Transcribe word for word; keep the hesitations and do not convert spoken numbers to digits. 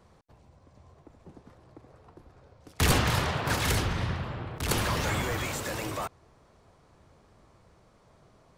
Counter U A V standing by.